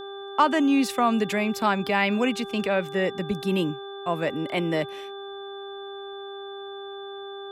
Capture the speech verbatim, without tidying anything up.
Other news from the Dreamtime game. What did you think of the, the beginning of it and, and the